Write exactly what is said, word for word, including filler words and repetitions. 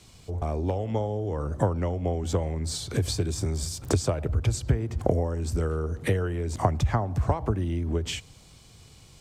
Uh, LOMO or, or NOMO zones if citizens decide to participate, or is there areas on town property which